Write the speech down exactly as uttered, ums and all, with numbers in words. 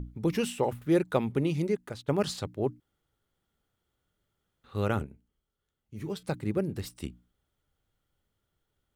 بہٕ چھس سافٹ ویئر کمپنی ہنٛد کسٹمر سپورٹس حٲران۔ یہ اوس تقریبا دٔستی!